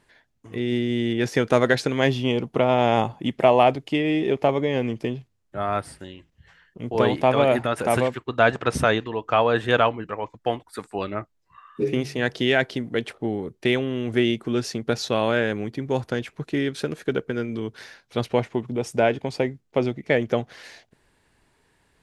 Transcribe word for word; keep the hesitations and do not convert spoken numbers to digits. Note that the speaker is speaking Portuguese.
Uhum. E assim, eu tava gastando mais dinheiro pra ir pra lá do que eu tava ganhando, entende? Ah, sim. Pô, Então então, então tava, essa essa tava, dificuldade pra sair do local é geral mesmo, pra qualquer ponto que você for, né? sim, sim, aqui, aqui, é, tipo, ter um veículo assim, pessoal, é muito importante porque você não fica dependendo do transporte público da cidade e consegue fazer o que quer. Então,